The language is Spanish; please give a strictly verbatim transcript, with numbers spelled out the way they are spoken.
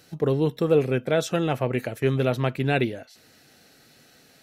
producto del retraso en la fabricación de las maquinarias.